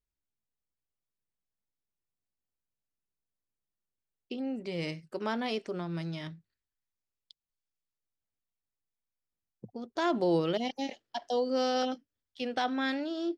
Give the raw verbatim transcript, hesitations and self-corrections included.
Inde, kemana itu namanya? Kuta boleh atau ke Kintamani?